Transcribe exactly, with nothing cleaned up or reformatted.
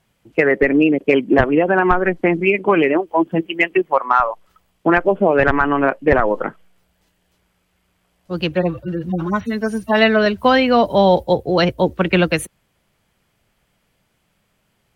que determine que la vida de la madre esté en riesgo y le dé un consentimiento informado. Una cosa o de la mano de la otra. Ok, pero vamos a hacer entonces sale lo del código o, o, o, o porque lo que